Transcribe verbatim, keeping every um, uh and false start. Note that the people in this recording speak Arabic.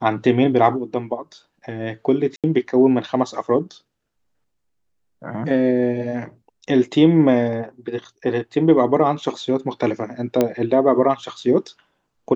عن تيمين بيلعبوا قدام بعض. آه، كل تيم بيتكون من خمس أفراد. تمام. آه، التيم آه، بتخ... التيم بيبقى عبارة عن شخصيات مختلفة. انت اللعبة عبارة عن شخصيات، كل